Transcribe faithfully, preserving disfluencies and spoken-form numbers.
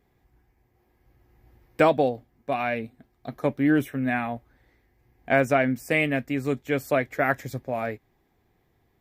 double by a couple years from now, as I'm saying that these look just like Tractor Supply.